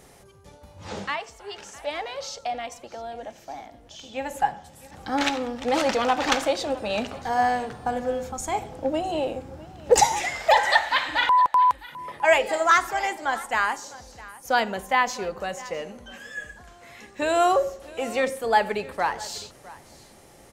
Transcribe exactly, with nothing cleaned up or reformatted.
I speak Spanish and I speak a little bit of French. Give us some. Um, Millie, do you want to have a conversation with me? Uh, parlez-vous le français? Oui. All right, so the last one is mustache. So I mustache you a question. Who is your celebrity crush?